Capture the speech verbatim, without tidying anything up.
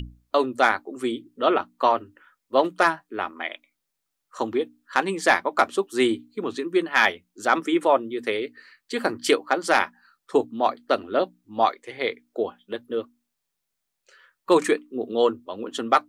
Ông ta cũng ví đó là con và ông ta là mẹ. Không biết khán thính giả có cảm xúc gì khi một diễn viên hài dám ví von như thế trước hàng triệu khán giả thuộc mọi tầng lớp, mọi thế hệ của đất nước. Câu chuyện ngụ ngôn và Nguyễn Xuân Bắc